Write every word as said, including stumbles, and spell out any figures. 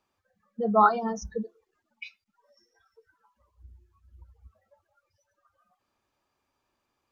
the boy asked.